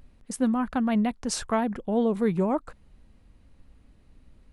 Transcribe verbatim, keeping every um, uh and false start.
Is the mark on my neck described all over York?